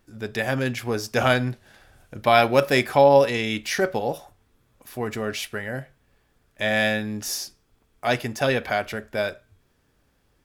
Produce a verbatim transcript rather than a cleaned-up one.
the damage was done by what they call a triple for George Springer. And I can tell you, Patrick, that